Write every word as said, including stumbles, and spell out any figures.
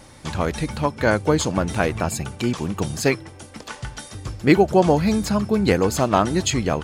台 TikTok 嘅歸屬問題達成基本共識。美國國務卿參觀耶路撒冷一處由